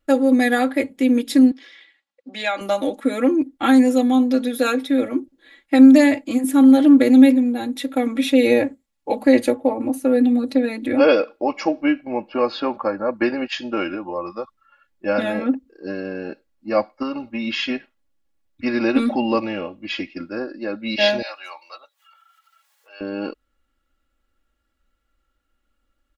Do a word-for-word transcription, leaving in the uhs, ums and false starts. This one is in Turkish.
Kitabı merak ettiğim için bir yandan okuyorum, aynı zamanda düzeltiyorum. Hem de insanların benim elimden çıkan bir şeyi okuyacak olması beni motive ediyor. Evet, o çok büyük bir motivasyon kaynağı. Benim için de öyle bu arada. Yani Evet. e, yaptığın bir işi birileri Hı, kullanıyor bir şekilde. Yani bir işine evet. yarıyor onların. E,